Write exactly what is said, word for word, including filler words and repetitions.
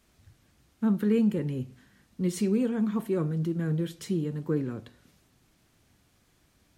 Mae'n flin gen i. Nes i wir anghofio mynd i mewn i'r tŷ yn y gwaelod.